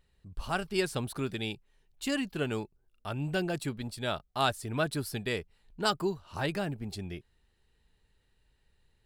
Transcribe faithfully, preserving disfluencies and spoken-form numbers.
భారతీయ సంస్కృతిని, చరిత్రను అందంగా చూపించిన ఆ సినిమా చూస్తుంటే నాకు హాయిగా అనిపించింది.